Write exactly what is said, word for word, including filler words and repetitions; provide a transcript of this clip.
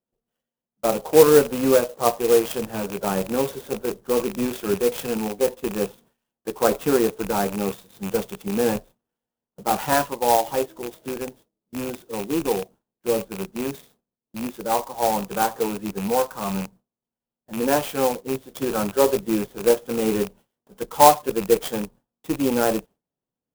About a quarter of the U S population has a diagnosis of the drug abuse or addiction, and we'll get to this, the criteria for diagnosis in just a few minutes. About half of all high school students use illegal drugs of abuse. The use of alcohol and tobacco is even more common. And the National Institute on Drug Abuse has estimated that the cost of addiction to the United